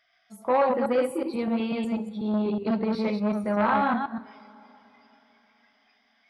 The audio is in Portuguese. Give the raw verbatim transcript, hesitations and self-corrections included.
coisas, esse dia mesmo que eu deixei você lá,